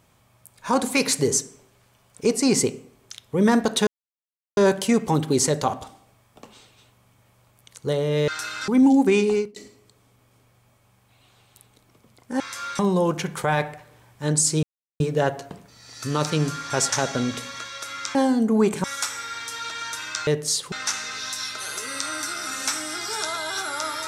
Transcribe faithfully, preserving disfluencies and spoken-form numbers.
How to fix this? It's easy. Remember the cue point we set up. Let's remove it. And download the track and see that nothing has happened. And we can... Let's...